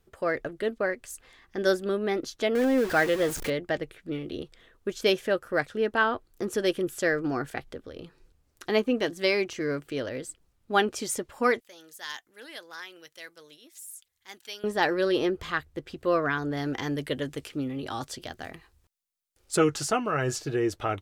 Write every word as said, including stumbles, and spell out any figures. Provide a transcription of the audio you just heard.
support of good works and those movements generally regarded as good by the community, which they feel correctly about, and so they can serve more effectively. And I think that's very true of feelers. Want to support things that really align with their beliefs and things that really impact the people around them and the good of the community altogether. So to summarize today's podcast,